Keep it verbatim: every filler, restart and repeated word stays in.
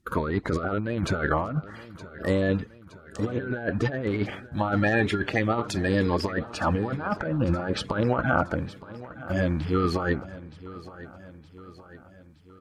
because I had a name tag on. And later that day, my manager came up to me and was like, tell me what happened. And I explained what happened. And he was like,